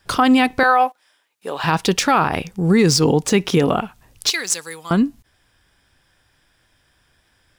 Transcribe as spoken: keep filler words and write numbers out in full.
cognac barrel, you'll have to try Riazul Tequila. Cheers, everyone.